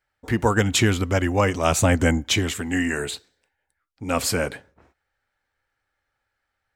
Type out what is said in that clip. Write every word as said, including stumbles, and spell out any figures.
People are going to cheers to Betty White last night, then cheers for New Year's. Enough said.